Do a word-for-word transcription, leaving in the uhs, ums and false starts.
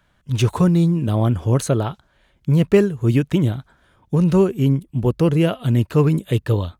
ᱡᱚᱠᱷᱚᱱ ᱤᱧ ᱱᱟᱣᱟᱱ ᱦᱚᱲ ᱥᱟᱞᱟᱜ ᱧᱮᱯᱮᱞ ᱦᱩᱭᱩᱜ ᱛᱤᱧᱟᱹ ᱩᱱᱫᱚ ᱤᱧ ᱵᱚᱛᱚᱨ ᱨᱮᱭᱟᱜ ᱟᱹᱱᱟᱹᱭᱠᱟᱹᱣᱤᱧ ᱟᱹᱭᱠᱟᱹᱣᱟ ᱾